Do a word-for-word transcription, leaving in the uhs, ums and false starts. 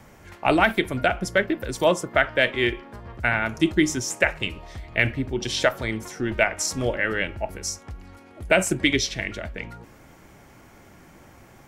I like it from that perspective, as well as the fact that it um, decreases stacking and people just shuffling through that small area in Office. That's the biggest change, I think.